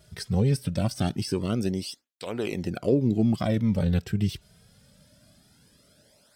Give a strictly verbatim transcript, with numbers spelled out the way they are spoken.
nichts Neues. Du darfst da halt nicht so wahnsinnig dolle in den Augen rumreiben, weil natürlich